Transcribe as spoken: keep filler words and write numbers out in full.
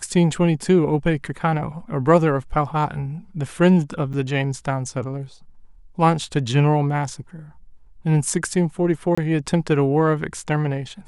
sixteen twenty-two, Ope-Kaukano, a brother of Powhatan, the friend of the Jamestown settlers, launched a general massacre, and in sixteen forty-four he attempted a war of extermination.